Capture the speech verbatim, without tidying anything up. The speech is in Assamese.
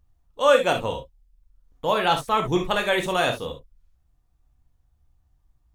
ঐ গাধ, তই ৰাস্তাৰ ভুল ফালে গাড়ী চলাই আছ।